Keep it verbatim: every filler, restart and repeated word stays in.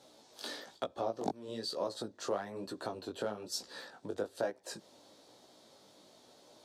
A part of me is also trying to come to terms with the fact